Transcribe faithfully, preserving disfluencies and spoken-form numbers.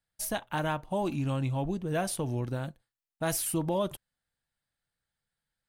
عرب ها و ایرانی ها بود به دست آوردن و ثبات